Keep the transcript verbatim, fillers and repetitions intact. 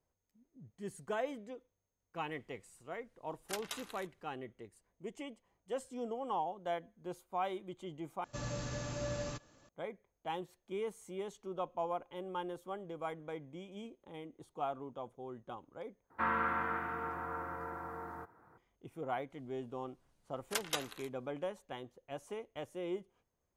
disguised kinetics, right, or falsified kinetics, which is just you know now that this phi which is defined, right, times k C s to the power n minus one divided by d e and square root of whole term, right. If you write it based on surface, then k double dash times S A, S A is